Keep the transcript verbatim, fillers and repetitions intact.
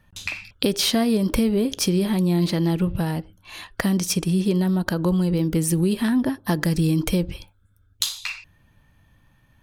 Ekishaayi Entebbe kiri aha nyanja Narubaare kandi kiri haihi n'amaka g'omwebembezi w'eihanga agari Entebbe.